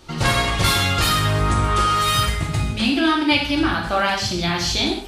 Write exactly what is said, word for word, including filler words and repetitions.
မင်္ဂလာမနက်ခင်းမှာသောရရှင်များရှင်